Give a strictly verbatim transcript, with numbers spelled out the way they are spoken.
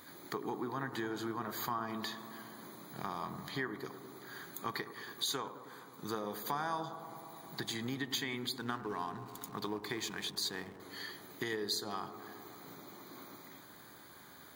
But what we want to do is we want to find, um, here we go. Okay, so the file that you need to change the number on, or the location I should say, is uh,